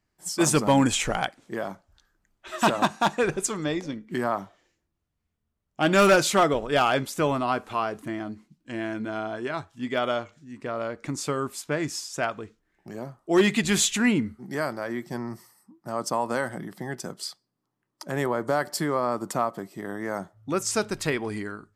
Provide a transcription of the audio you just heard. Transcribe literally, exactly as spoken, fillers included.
This is a bonus track. Yeah. So that's amazing. Yeah. I know that struggle. Yeah, I'm still an iPod fan. And uh, yeah, you gotta you gotta conserve space, sadly. Yeah. Or you could just stream. Yeah, now you can now it's all there at your fingertips. Anyway, back to uh, the topic here. Yeah. Let's set the table here.